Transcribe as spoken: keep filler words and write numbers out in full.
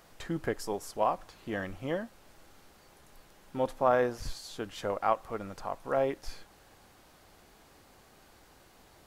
two pixels swapped here and here. Multiplies should show output in the top right.